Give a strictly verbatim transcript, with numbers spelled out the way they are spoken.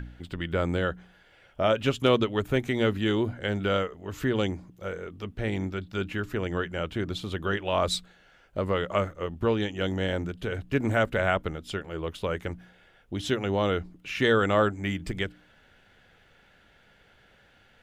things to be done there. Uh, just know that we're thinking of you, and uh, we're feeling uh, the pain that, that you're feeling right now, too. This is a great loss of a, a, a brilliant young man that uh, didn't have to happen, it certainly looks like. And we certainly want to share in our need to get